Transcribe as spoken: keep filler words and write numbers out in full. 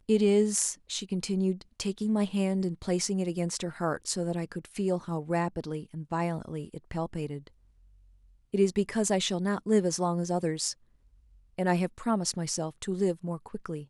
It is, she continued, taking my hand and placing it against her heart so that I could feel how rapidly and violently it palpitated. It is because I shall not live as long as others, and I have promised myself to live more quickly.